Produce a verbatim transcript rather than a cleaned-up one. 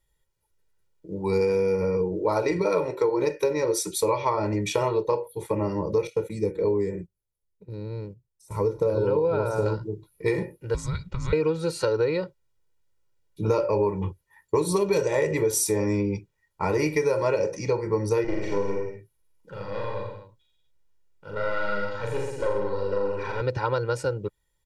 و... وعليه بقى مكونات تانية، بس بصراحة يعني مش أنا اللي طبخه، فأنا ما أقدرش أفيدك أوي يعني. امم بس حاولت ده اللي هو أوصلك لك إيه؟ ده زي رز السعودية. لا برضه، رز أبيض عادي، بس يعني عليه كده مرقة تقيلة وبيبقى مزيت شوية. اه، انا حاسس لو لو الحمام اتعمل مثلا